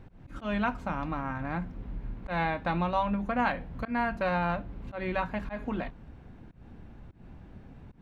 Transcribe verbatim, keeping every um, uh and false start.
เคยรักษาหมานะแต่แต่มาลองดูก็ได้ก็น่าจะสรีระคล้ายๆคุณแหละ